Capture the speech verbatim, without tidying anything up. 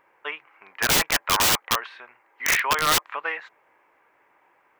Did I get the right person? You sure you're up for this?